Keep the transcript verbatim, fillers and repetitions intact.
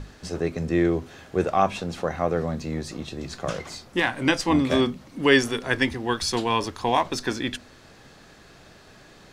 So they can do with options for how they're going to use each of these cards. Yeah, and that's one okay. of the ways that I think it works so well as a co-op is because each